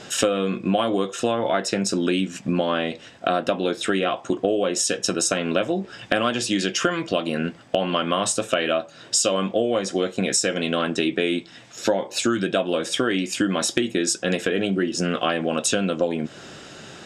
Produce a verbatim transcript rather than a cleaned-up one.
For my workflow, I tend to leave my uh, double oh three output always set to the same level, and I just use a trim plugin on my master fader, so I'm always working at seventy-nine D B from, through the double oh three, through my speakers, and if for any reason I want to turn the volume